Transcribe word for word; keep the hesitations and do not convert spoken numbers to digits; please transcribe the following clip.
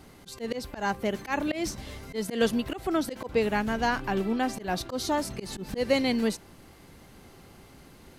ustedes para acercarles desde los micrófonos de COPE Granada algunas de las cosas que suceden en nuestra